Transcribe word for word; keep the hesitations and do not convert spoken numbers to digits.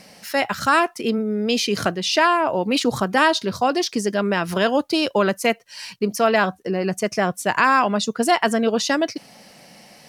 אחת עם מישהי חדשה, או מישהו חדש לחודש, כי זה גם מעברר אותי, או לצאת, למצוא, לצאת להרצאה, או משהו כזה, אז אני רושמת לי,